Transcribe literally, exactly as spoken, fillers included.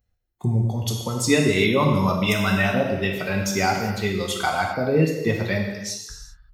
Como consecuencia de ello, no había manera de diferenciar entre los caracteres diferentes.